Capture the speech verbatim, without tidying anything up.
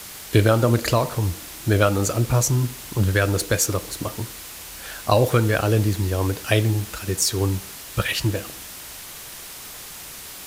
Wir werden damit klarkommen. Wir werden uns anpassen und wir werden das Beste daraus machen. Auch wenn wir alle in diesem Jahr mit einigen Traditionen brechen werden.